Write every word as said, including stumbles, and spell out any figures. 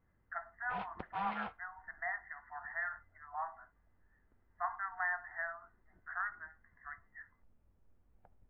Castello's father built a mansion for her in London, Sunderland House in Curzon Street.